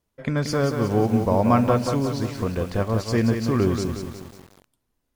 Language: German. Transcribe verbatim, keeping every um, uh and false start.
Ereignisse bewogen Baumann dazu, sich von der Terrorszene zu lösen.